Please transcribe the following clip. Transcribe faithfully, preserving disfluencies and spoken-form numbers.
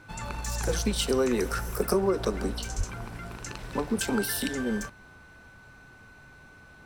Скажи, человек, каково это быть могучим и сильным,